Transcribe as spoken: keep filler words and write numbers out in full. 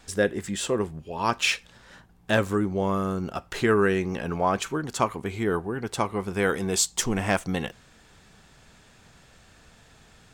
is that if you sort of watch everyone appearing and watch, we're going to talk over here, we're going to talk over there in this two and a half minute.